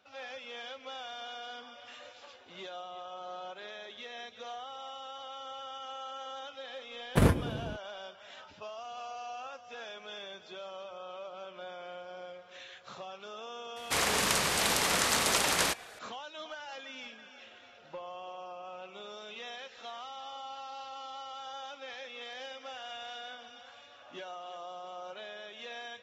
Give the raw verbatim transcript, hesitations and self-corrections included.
من یار یگانه من فاطمه جانم خانم خانم علی بانوی خانه من یار